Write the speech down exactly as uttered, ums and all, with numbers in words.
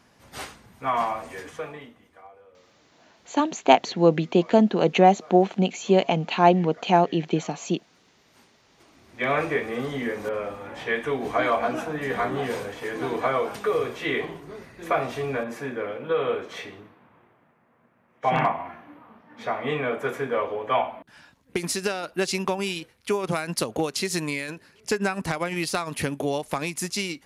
Some steps will be taken to address both next year, and time will tell if they succeed. 联安点年议员的协助，还有韩世玉韩议员的协助，还有各界善心人士的热情帮忙，响应了这次的活动。秉持着热心公益，救国团走过七十年，正当台湾遇上全国防疫之际，